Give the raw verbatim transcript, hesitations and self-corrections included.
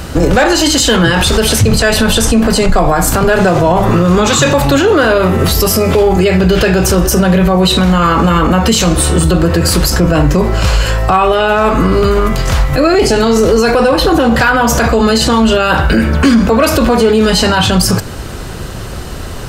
Bardzo się cieszymy. Przede wszystkim chciałyśmy wszystkim podziękować standardowo. Może się powtórzymy w stosunku jakby do tego, co, co nagrywałyśmy na, na, na tysiąc zdobytych subskrybentów, ale jakby wiecie, no, zakładałyśmy ten kanał z taką myślą, że po prostu podzielimy się naszym sukcesem.